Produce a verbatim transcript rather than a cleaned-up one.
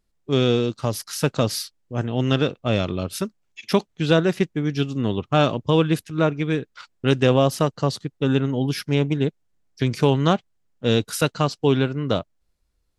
e, kas, kısa kas. Hani onları ayarlarsın. Çok güzel ve fit bir vücudun olur. Ha, powerlifterlar gibi böyle devasa kas kütlelerinin oluşmayabilir. Çünkü onlar e, kısa kas boylarını da